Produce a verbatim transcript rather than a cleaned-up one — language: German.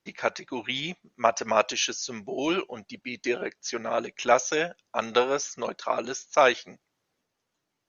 Die Kategorie „Mathematisches Symbol“ und die bidirektionale Klasse „Anderes neutrales Zeichen“.